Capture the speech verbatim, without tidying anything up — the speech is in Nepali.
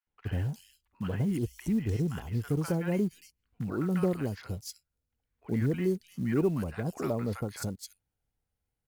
र मलाई यति धेरै मानिसहरूका अगाडि बोल्न डर लाग्छ। उनीहरूले मेरो मजाक उडाउन सक्छन्।